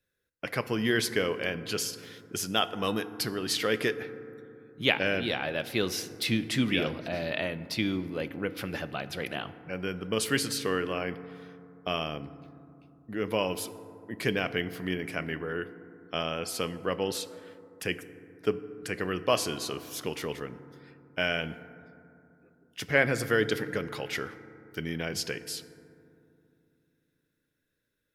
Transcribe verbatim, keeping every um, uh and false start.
a couple of years ago, and just this is not the moment to really strike it. Yeah, and, yeah, that feels too too real yeah. and, and too like ripped from the headlines right now. And then the most recent storyline um, involves kidnapping from Union Academy, where uh, some rebels take the take over the buses of school children, and Japan has a very different gun culture than the United States.